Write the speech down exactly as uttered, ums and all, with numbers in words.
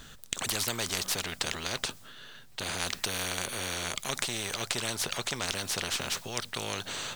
hogy ez nem egy egyszerű terület, tehát aki, aki, rendszer, aki már rendszeresen sportol,